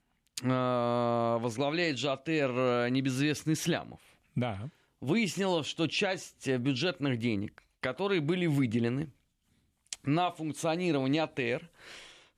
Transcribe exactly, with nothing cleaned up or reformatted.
возглавляет же АТР небезызвестный Ислямов. Да. Выяснилось, что часть бюджетных денег, которые были выделены на функционирование АТР,